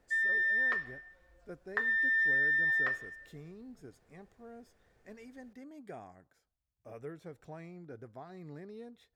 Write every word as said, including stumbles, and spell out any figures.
so arrogant that they declared themselves as kings, as emperors, and even demigods. Others have claimed a divine lineage